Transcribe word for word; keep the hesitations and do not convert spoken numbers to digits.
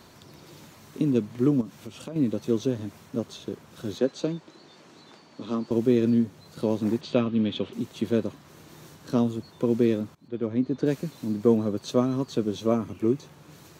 in de bloemen verschijnen. Dat wil zeggen dat ze gezet zijn. We gaan proberen nu het gewas in dit stadium is, of ietsje verder, gaan we ze proberen er doorheen te trekken. Want die bomen hebben het zwaar gehad, ze hebben zwaar gebloeid.